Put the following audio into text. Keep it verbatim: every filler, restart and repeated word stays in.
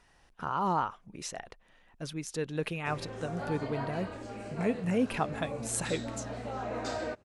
Ah, we said, as we stood looking out at them through the window. Won't they come home soaked?